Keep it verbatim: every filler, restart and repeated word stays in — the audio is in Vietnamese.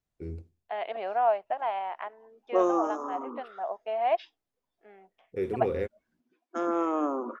Ừ. À, em hiểu rồi, tức là anh chưa có một lần nào thuyết Ờ. trình mà ô kê hết. Ừm, Ừ, nhưng đúng mà rồi em. Ờ.